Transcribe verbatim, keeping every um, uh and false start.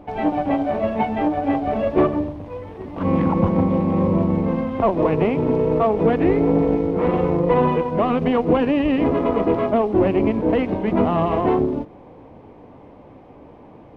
A wedding, a wedding, it's gonna be a wedding, a wedding in Paisley Town.